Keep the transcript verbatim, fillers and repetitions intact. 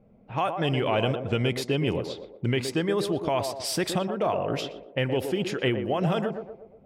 Hot menu item, the McStimulus. The McStimulus will cost six hundred dollars and will feature a one hundred